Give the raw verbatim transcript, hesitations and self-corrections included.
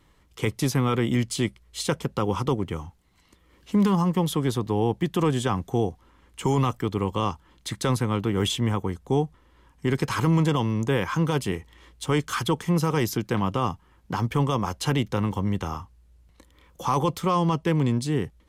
객지 생활을 일찍 시작했다고 하더군요. 힘든 환경 속에서도 삐뚤어지지 않고 좋은 학교 들어가 직장 생활도 열심히 하고 있고 이렇게 다른 문제는 없는데 한 가지 저희 가족 행사가 있을 때마다 남편과 마찰이 있다는 겁니다. 과거 트라우마 때문인지